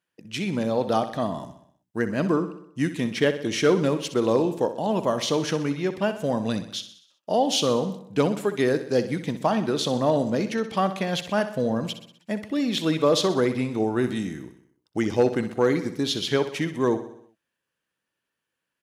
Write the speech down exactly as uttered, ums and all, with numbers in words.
gmail dot com. Remember, you can check the show notes below for all of our social media platform links. Also, don't forget that you can find us on all major podcast platforms, and please leave us a rating or review. We hope and pray that this has helped you grow